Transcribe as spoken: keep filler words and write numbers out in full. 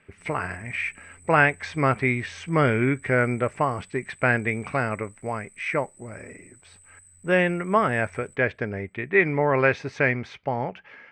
flash, black smutty smoke and a fast expanding cloud of white shock waves. Then my effort detonated in more or less the same spot,